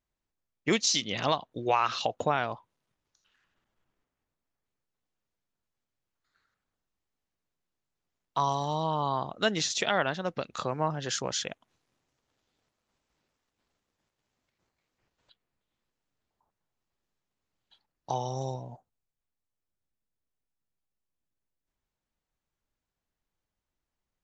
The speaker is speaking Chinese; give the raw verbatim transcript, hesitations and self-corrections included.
有几年了？哇，好快哦！哦，那你是去爱尔兰上的本科吗？还是硕士呀？哦，